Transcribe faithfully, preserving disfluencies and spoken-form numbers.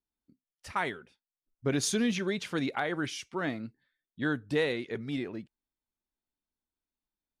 tired. But as soon as you reach for the Irish Spring, your day immediately